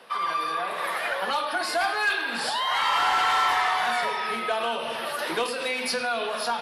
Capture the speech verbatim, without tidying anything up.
And now Chris Evans! That's it, keep that up. He doesn't need to know what's happening.